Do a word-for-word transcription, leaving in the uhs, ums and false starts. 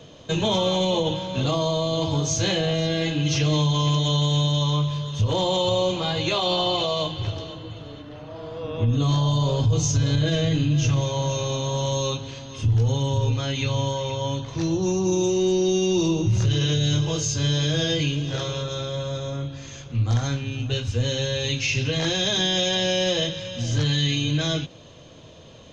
مولا حسین جان تو میا مولا حسین جان تو میا کوف حسینم من به فکر زینب